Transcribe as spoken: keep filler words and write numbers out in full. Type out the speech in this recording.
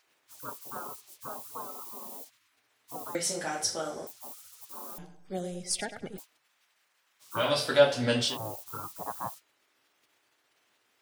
Embracing God's will really struck me. I almost forgot to mention